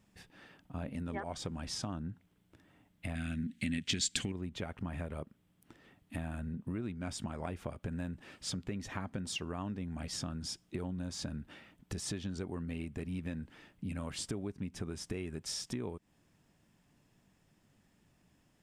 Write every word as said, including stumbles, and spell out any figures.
uh, in the yep. loss of my son. And, and it just totally jacked my head up and really messed my life up. And then some things happened surrounding my son's illness and decisions that were made that even, you know, are still with me to this day. That's still